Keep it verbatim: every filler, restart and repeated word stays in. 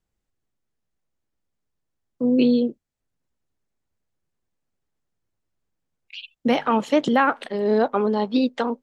Oui, ben en fait là, euh, à mon avis, tant